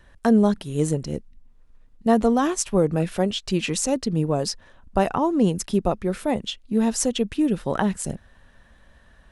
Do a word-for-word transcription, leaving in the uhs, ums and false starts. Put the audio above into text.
Unlucky, isn't it? Now, the last word my French teacher said to me was, "By all means keep up your French. You have such a beautiful accent."